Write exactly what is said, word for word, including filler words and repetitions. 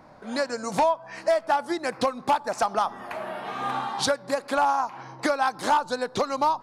né de nouveau et ta vie ne tourne pas semblable. Je déclare que la grâce de l'étonnement